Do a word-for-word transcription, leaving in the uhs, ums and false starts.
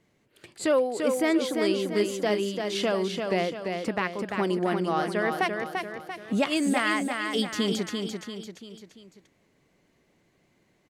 So, so essentially, essentially, the study, study showed, showed that, that tobacco twenty-one laws are effective. effective. Yes. In that eighteen to